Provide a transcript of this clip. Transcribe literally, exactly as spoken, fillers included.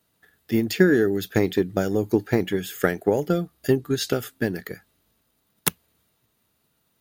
The interior was painted by local painters Frank Waldo and Gustav Benecke.